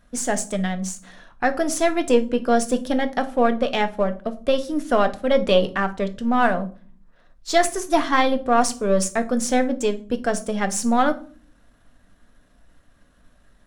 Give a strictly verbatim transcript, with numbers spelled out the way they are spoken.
sustenance are conservative because they cannot afford the effort of taking thought for the day after tomorrow. Just as the highly prosperous are conservative because they have small